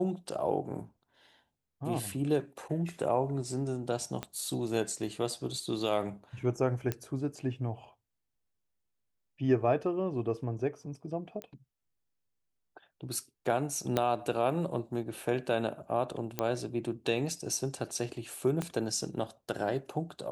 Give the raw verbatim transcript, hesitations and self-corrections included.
Punktaugen. Wie Ah, viele Punktaugen sind denn das noch zusätzlich? Was würdest du sagen? ich würde sagen, vielleicht zusätzlich noch vier weitere, sodass man sechs insgesamt hat. Du bist ganz nah dran und mir gefällt deine Art und Weise, wie du denkst. Es sind tatsächlich fünf, denn es sind noch drei Punktaugen.